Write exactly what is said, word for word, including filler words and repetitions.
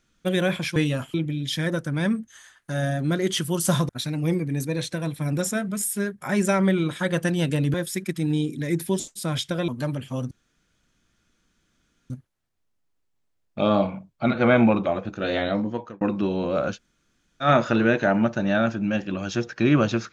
دماغي رايحه شويه بالشهاده تمام. آه ما لقيتش فرصه أحضر عشان مهم بالنسبه لي اشتغل في هندسه، بس عايز اعمل حاجه تانية جانبيه في سكه اني لقيت فرصه اشتغل جنب الحوار ده. اه انا كمان برضو على فكره، يعني انا بفكر برضو أش... اه خلي بالك عامه، يعني انا في دماغي لو هشفت كارير هشفت